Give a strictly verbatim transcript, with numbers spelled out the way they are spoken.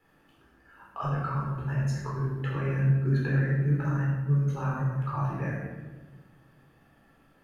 Other common plants include toyon, gooseberry, lupine, moonflower, and coffeeberry.